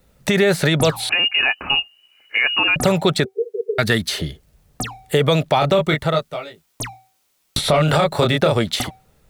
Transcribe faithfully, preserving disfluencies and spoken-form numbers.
ତିରେ ଶ୍ରୀବତ୍ସଙ୍କୁ ଚିତ୍ର ଯାଇଛି ଏବଂ ପାଦପୀଠର ତଳେ ଷଣ୍ଢ ଖୋଦିତ ହୋଇଛି।